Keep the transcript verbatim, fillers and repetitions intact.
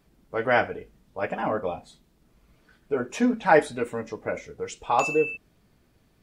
by gravity, like an hourglass. There are two types of differential pressure. There's positive